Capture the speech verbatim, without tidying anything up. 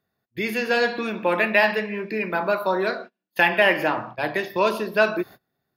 These are the two important terms that you need to remember for your center exam. That is, first is the